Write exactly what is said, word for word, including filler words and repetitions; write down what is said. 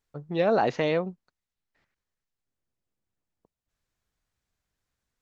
Nhớ lại xem.